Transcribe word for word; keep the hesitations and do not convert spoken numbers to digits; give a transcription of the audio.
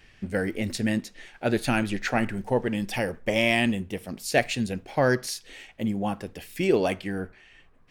very intimate. Other times you're trying to incorporate an entire band in different sections and parts, and you want that to feel like you're